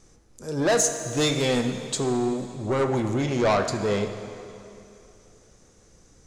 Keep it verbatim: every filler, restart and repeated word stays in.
Let's dig in to where we really are today.